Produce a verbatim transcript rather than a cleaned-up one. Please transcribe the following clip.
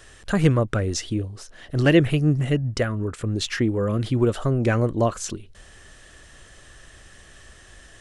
Tie him up by his heels, and let him hang head downward from this tree whereon he would have hung gallant Locksley.